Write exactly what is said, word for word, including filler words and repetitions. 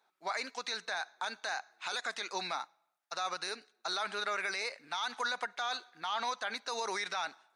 வ இன் குதில்த அந்த ஹலகத்தில் உம்மா, அதாவது அல்லாஹ்வின் தூதர் அவர்களே, நான் கொல்லப்பட்டால் நானோ தனித்த ஓர் உயிர்தான்,